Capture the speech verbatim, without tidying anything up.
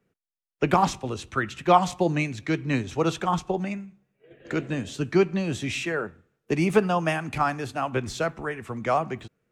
The gospel is preached. Gospel means good news. What does gospel mean? Good news. The good news is shared. That even though mankind has now been separated from God because